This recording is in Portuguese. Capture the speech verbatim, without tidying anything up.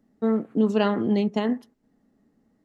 no verão nem tanto.